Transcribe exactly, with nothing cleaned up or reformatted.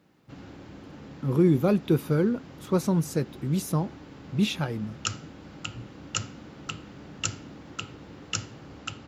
Rue Waldteufel, soixante-sept, huit cents Bischheim